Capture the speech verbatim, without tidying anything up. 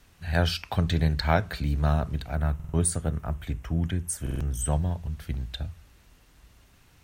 Herrscht Kontinentalklima mit einer größeren Amplitude zwischen Sommer und Winter.